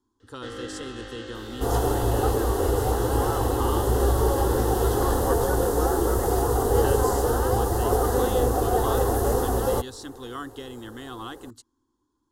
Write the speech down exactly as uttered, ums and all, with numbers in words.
Because they say that they don't need to right now. That's what they claim, but a lot of people simply aren't getting their mail, and I can